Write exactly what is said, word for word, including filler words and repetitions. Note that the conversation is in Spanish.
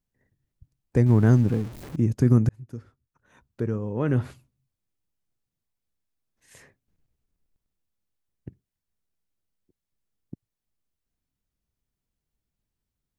Tengo un Android y estoy contento. Pero bueno,